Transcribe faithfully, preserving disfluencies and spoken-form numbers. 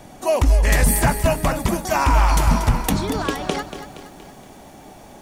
Essa é a tropa do Cuca.